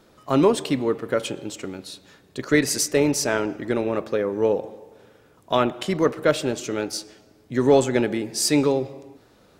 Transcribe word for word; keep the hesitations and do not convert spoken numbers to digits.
On most keyboard percussion instruments, to create a sustained sound, you're going to want to play a roll. On keyboard percussion instruments, your rolls are going to be single,